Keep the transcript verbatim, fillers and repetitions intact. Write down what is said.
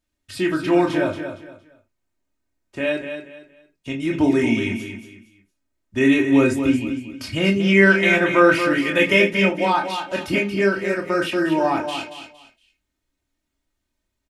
Receiver, Georgia. Ted, can you believe that it was the ten-year anniversary, and they gave me a watch, a ten-year anniversary watch.